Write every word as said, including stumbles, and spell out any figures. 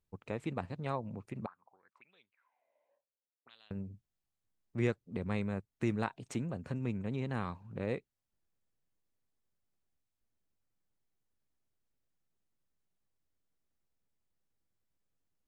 một cái phiên bản khác nhau, một phiên bản của chính mình. Mà là việc để mày mà tìm lại chính bản thân mình nó như thế nào đấy.